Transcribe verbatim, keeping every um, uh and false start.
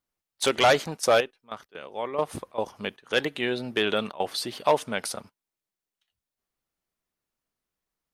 Zur gleichen Zeit machte Roloff auch mit religiösen Bildern auf sich aufmerksam.